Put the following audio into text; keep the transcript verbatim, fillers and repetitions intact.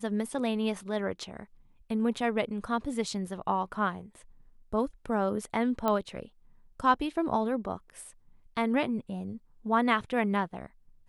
of miscellaneous literature, in which are written compositions of all kinds, both prose and poetry, copied from older books, and written in, one after another,